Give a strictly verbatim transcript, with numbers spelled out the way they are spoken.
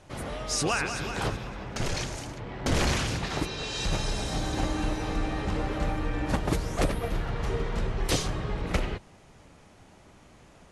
Slap.